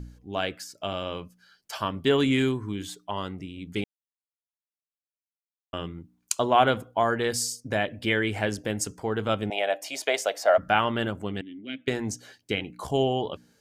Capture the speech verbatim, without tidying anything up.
likes of Tom Bilyeu, who's on the um, a lot of artists that Gary has been supportive of in the N F T space, like Sarah Bauman of Women in Weapons, Danny Cole of